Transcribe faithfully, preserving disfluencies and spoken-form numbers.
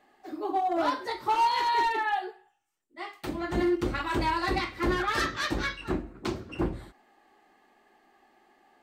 দরজা খোল। দেখ ওগুলো খাবার দেওয়া লাগে একখানা।